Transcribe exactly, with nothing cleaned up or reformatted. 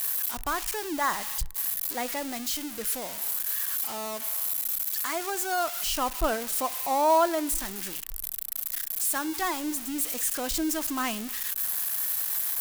Apart from that, like I mentioned before, uh, I was a shopper for all and sundry. Sometimes these excursions of mine